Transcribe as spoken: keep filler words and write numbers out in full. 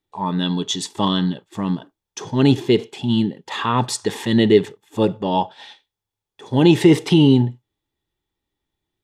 on them, which is fun, from twenty fifteen Topps Definitive Football. twenty fifteen